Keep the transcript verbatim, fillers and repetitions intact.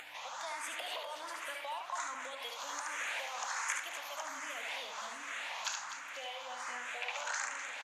Así que podemos escapar con los botes, pero no, pero es que pasaron muy aquí, ¿no? Que hay bastante.